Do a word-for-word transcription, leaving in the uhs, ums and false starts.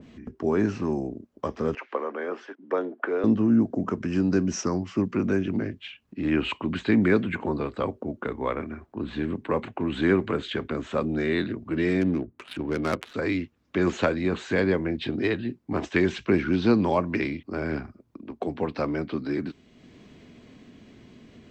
Depois o Atlético Paranaense bancando e o Cuca pedindo demissão, surpreendentemente. E os clubes têm medo de contratar o Cuca agora, né? Inclusive o próprio Cruzeiro parece que tinha pensado nele, o Grêmio, se o Renato sair, pensaria seriamente nele, mas tem esse prejuízo enorme aí, né? Do comportamento dele.